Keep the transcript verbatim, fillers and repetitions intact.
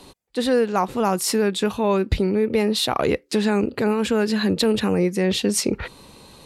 就是老夫老妻了之后频率变少，也就像刚刚说的，这很正常的一件事情。